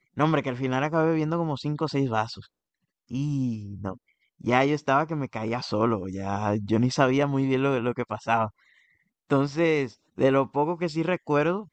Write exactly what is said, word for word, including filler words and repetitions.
No, hombre, que al final acabé bebiendo como cinco o seis vasos. Y no, ya yo estaba que me caía solo, ya yo ni sabía muy bien lo, lo que pasaba. Entonces, de lo poco que sí recuerdo,